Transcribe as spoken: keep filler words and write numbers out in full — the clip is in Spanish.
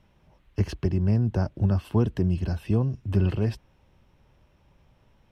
Experimenta una fuerte migración del resto